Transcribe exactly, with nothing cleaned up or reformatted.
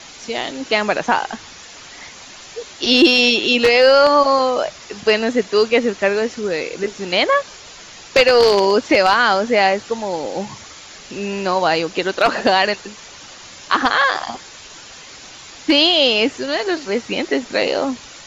queda embarazada. Y, y luego, bueno, se tuvo que hacer cargo de su, de su nena, pero se va, o sea, es como, no va, yo quiero trabajar. Entonces, ajá, sí, es uno de los recientes, creo.